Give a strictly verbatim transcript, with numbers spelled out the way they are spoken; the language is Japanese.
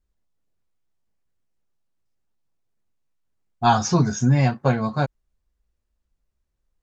ああ、そうですね。やっぱり若い